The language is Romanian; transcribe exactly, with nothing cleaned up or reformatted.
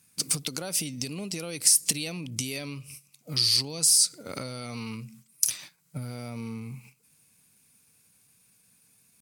fotografii de nuntă erau extrem de jos, um, um,